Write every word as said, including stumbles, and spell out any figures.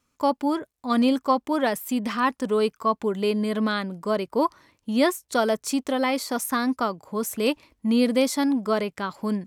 कपुर, अनिल कपुर र सिद्धार्थ रोय कपुरले निर्माण गरेको यस चलचित्रलाई शशाङ्क घोषले निर्देशन गरेका हुन्।